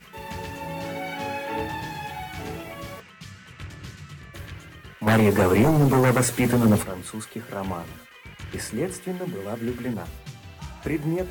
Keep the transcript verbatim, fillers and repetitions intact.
Марья Гавриловна была воспитана на французских романах и, следственно, была влюблена. Предмет